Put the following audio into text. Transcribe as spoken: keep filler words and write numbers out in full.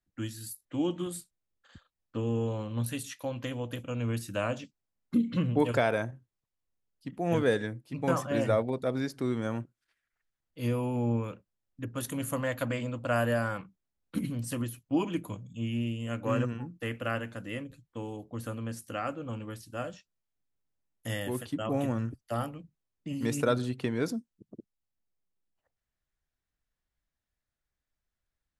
dos estudos. Tô, não sei se te contei, voltei para a universidade. Pô, Eu, cara, que bom, eu, velho. Que bom, então, se precisar, é, eu voltar pros estudos mesmo. eu depois que eu me formei, acabei indo para a área de serviço público e agora eu Uhum. voltei para a área acadêmica. Estou cursando mestrado na universidade, é, Pô, que federal bom, aqui do mano. estado. E Mestrado de quê mesmo?